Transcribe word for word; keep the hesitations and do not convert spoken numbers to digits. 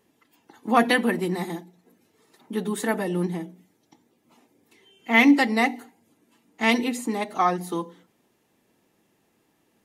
Water भर देना है, जो दूसरा बैलून है। And the neck and it's neck also,